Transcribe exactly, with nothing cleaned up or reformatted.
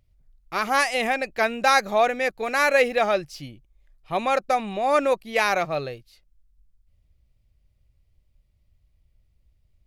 अहाँ एहन गन्दा घरमे कोना रहि रहल छी? हमर तँ मन ओकिया रहल अछि।